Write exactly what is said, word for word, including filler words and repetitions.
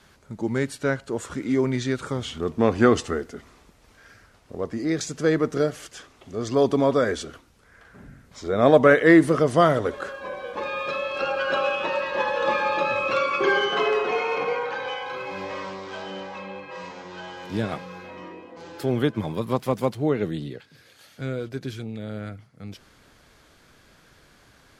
Een komeetstaart of geïoniseerd gas? Dat mag Joost weten. Maar wat die eerste twee betreft, dat is lood ijzer. Ze zijn allebei even gevaarlijk. Ja, Ton Witman, wat, wat, wat, wat horen we hier? Uh, dit is een, uh, een...